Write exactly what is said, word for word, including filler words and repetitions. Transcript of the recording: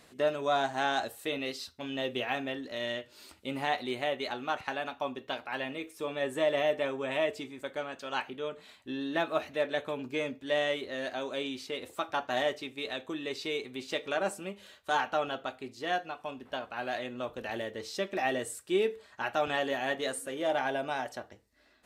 إذن وها فينيش، قمنا بعمل آه إنهاء لهذه المرحلة. نقوم بالضغط على نيكست، وما زال هذا هو هاتفي. فكما تلاحظون لم أحضر لكم جيم بلاي آه أو أي شيء، فقط هاتفي، كل شيء بشكل رسمي. فأعطونا باكيجات، نقوم بالضغط على انلوكد على هذا الشكل، على سكيب، أعطونا هذه السيارة على ما أعتقد.